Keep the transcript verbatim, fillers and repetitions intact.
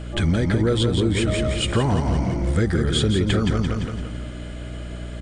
to make a resolution strong, vigorous, and determined.